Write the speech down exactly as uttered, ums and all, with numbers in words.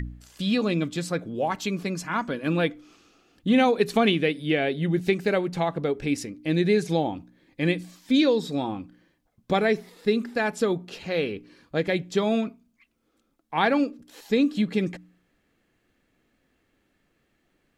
feeling of just like watching things happen. And like, you know, it's funny that yeah, you would think that I would talk about pacing, and it is long and it feels long, but I think that's okay. Like I don't, I don't think you can